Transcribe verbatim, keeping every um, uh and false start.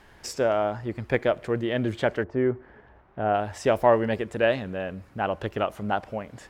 Uh, you can pick up toward the end of chapter two, uh, see how far we make it today, and then Matt will pick it up from that point.